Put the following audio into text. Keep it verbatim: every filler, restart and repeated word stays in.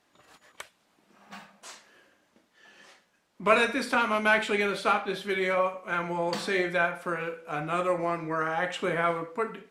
But at this time, I'm actually going to stop this video, and we'll save that for another one where I actually have a put